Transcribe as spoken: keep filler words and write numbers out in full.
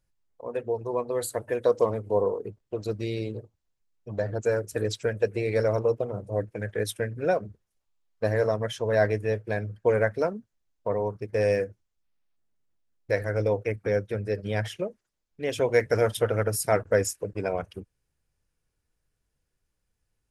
আমাদের বন্ধু বান্ধবের সার্কেলটা তো অনেক বড়, একটু যদি দেখা যায় হচ্ছে রেস্টুরেন্টের দিকে গেলে ভালো হতো না? ধর কোনো একটা রেস্টুরেন্ট নিলাম, দেখা গেল আমরা সবাই আগে যে প্ল্যান করে রাখলাম, পরবর্তীতে দেখা গেল ওকে একটু একজন যে নিয়ে আসলো, নিয়ে এসে ওকে একটা ধর ছোটখাটো সারপ্রাইজ দিলাম আর কি।